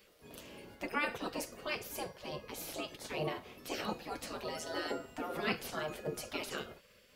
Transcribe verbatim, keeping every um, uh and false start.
The Grow Clock is quite simply a sleep trainer to help your toddlers learn the right time for them to get up